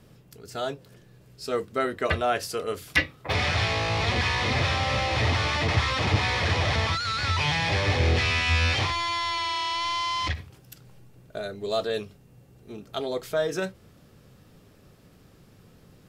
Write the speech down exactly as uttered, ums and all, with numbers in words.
at the time. So where we've got a nice sort of um, we'll add in an analog phaser.